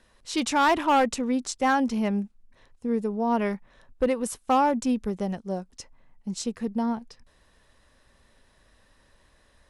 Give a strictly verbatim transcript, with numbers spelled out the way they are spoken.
She tried hard to reach down to him through the water, but it was far deeper than it looked, and she could not.